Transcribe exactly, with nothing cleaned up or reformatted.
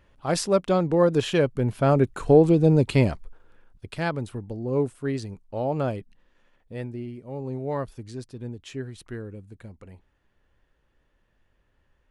I slept on board the ship and found it colder than the camp. The cabins were below freezing all night, and the only warmth existed in the cheery spirit of the company.